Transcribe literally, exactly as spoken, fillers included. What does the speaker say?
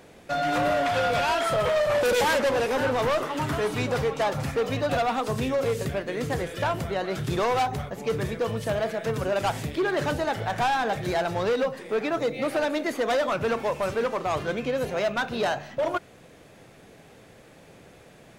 Pepito, por acá, por favor. Pepito, ¿qué tal? Pepito trabaja conmigo, eh, pertenece al staff de Alex Quiroga. Así que, Pepito, muchas gracias, Pepe, por estar acá. Quiero dejarte la, acá a la, a la modelo, pero quiero que no solamente se vaya con el pelo, con el pelo cortado, también quiero que se vaya maquillada.